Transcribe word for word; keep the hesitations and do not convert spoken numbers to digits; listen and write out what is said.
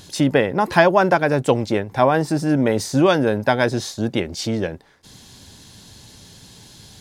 七倍。那台湾大概在中间，台湾是是每十万人大概是十点七人。